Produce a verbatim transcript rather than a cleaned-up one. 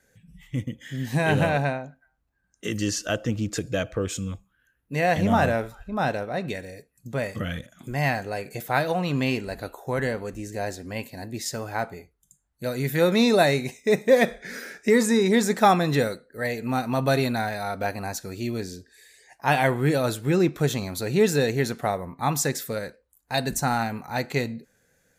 you know, it just, I think he took that personal. Yeah, he might have. He might have. I get it. But, right. man, like, if I only made, like, a quarter of what these guys are making, I'd be so happy. Yo, you feel me? Like, here's the here's the common joke, right? My my buddy and I, uh, back in high school, he was, I I, re- I was really pushing him. So here's the here's the problem. I'm six foot. At the time, I could